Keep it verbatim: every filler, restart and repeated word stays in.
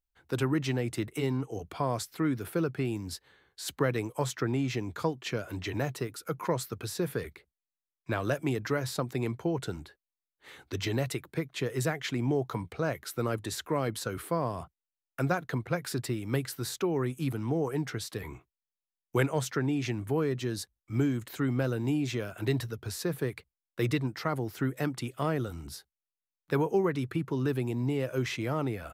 that originated in or passed through the Philippines, spreading Austronesian culture and genetics across the Pacific. Now let me address something important. The genetic picture is actually more complex than I've described so far, and that complexity makes the story even more interesting. When Austronesian voyagers moved through Melanesia and into the Pacific, they didn't travel through empty islands. There were already people living in near Oceania,